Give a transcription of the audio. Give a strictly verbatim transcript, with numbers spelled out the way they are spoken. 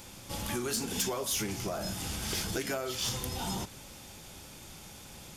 who isn't a twelve string player, they go,